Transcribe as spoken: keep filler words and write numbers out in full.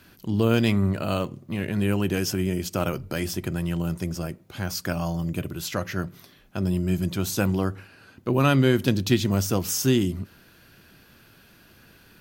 learning, uh, you know, in the early days, so you, know, you start out with BASIC and then you learn things like Pascal and get a bit of structure, and then you move into assembler. But when I moved into teaching myself C,